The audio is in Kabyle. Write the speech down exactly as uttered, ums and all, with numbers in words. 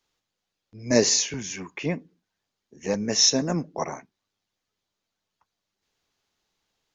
Mass Suzuki d amassan ameqqran.